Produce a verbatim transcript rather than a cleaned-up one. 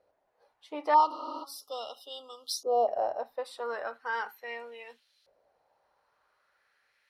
She died in Moscow a few months later, officially of heart failure.